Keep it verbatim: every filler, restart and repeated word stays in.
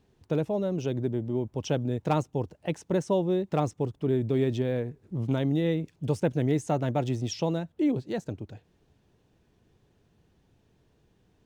telefonem, że gdyby był potrzebny transport ekspresowy, transport, który dojedzie w najmniej dostępne miejsca, najbardziej zniszczone i już jestem tutaj.